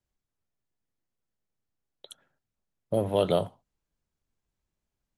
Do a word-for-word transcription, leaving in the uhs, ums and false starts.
Ben voilà.